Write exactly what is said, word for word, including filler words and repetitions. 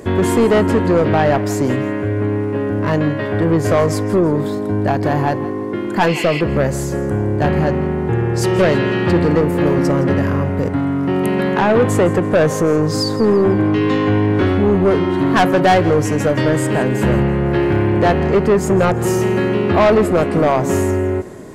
Proceeded to do a biopsy, and the results proved that I had cancer of the breast that had spread to the lymph nodes under the armpit. I would say to persons who, who would have a diagnosis of breast cancer that it is not, all is not lost.